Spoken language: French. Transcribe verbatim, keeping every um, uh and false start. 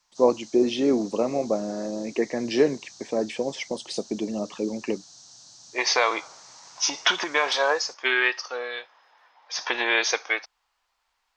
joueur du P S G ou vraiment ben, quelqu'un de jeune qui peut faire la différence, je pense que ça peut devenir un très grand club. Et ça, oui. Si tout est bien géré, ça peut être, ça peut, ça peut être